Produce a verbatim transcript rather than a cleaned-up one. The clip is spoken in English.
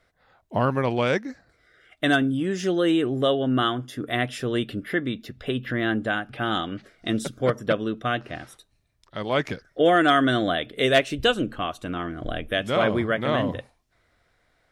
Arm and a leg? An unusually low amount to actually contribute to patreon dot com and support the Double Loop podcast. I like it. Or an arm and a leg. It actually doesn't cost an arm and a leg. That's no, why we recommend no. it.